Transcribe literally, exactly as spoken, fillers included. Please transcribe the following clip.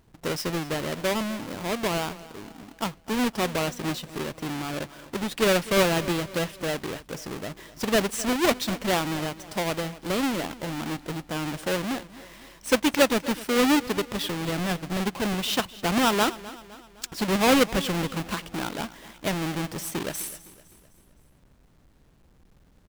och så vidare. De har bara, ja, de tar bara sina tjugofyra timmar och du ska göra förarbete och efterarbete och så vidare. Så det är väldigt svårt som tränare att ta det längre om man inte hittar andra former. Så det är klart att du får ju inte det personliga mötet, men du kommer att chatta med alla. Så du har ju personlig kontakt med alla, även om du inte ses